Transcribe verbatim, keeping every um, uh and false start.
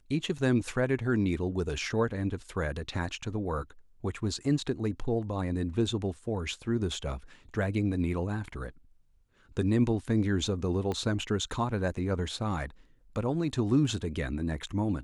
Each of them threaded her needle with a short end of thread attached to the work, which was instantly pulled by an invisible force through the stuff, dragging the needle after it. The nimble fingers of the little seamstress caught it at the other side, but only to lose it again the next moment.